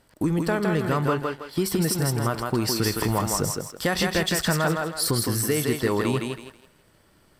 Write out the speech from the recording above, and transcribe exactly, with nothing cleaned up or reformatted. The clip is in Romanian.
Uimitoarele Gumball este un desen animat cu o istorie frumoasă. Chiar și pe acest canal sunt zeci de teorii